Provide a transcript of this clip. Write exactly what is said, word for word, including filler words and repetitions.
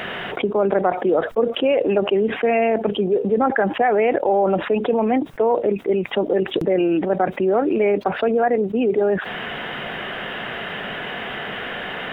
chico el repartidor, porque lo que dice, porque yo, yo no alcancé a ver, o no sé en qué momento el, el, el, el del repartidor le pasó a llevar el vidrio de